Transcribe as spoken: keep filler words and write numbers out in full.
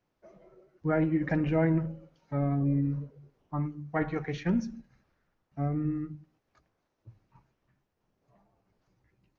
where you can join um, and write your questions. Um,